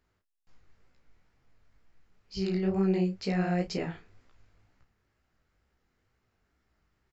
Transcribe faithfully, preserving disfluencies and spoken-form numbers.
зеленый дядя